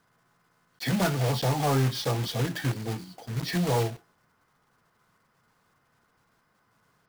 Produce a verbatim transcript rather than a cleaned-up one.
請問我想去上水屯門拱超路